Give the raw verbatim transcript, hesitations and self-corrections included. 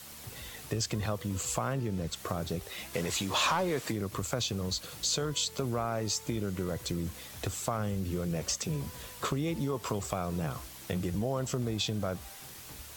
This can help you find your next project, and if you hire theater professionals, search the Rise Theater directory to find your next team. Create your profile now and get more information by